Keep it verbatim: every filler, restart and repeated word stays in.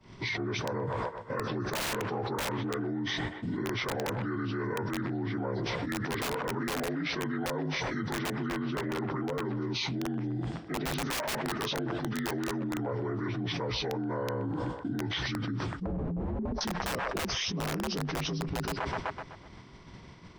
Pessoas estavam a clicar, a procurar os menus, chegavam lá e podia dizer abrir os e-mails, e depois abria uma lista de e-mails, e depois eu podia dizer ler o primeiro, ler o segundo, inclusive a aplicação que podia ler o e-mail em vez de mostrar só na, no dispositivo. Sim, há outros cenários em que estas aplicações